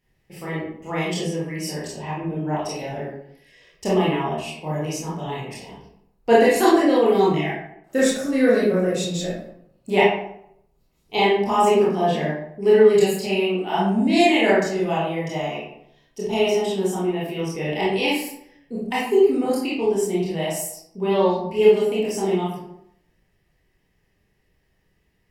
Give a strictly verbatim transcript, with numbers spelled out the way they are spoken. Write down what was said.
different branches of research that haven't been brought together, to my knowledge, or at least not that I understand. But there's something going on there. There's clearly a relationship. Yeah. And pausing for pleasure. Literally just taking a minute or two out of your day to pay attention to something that feels good. And if, I think most people listening to this will be able to think of something off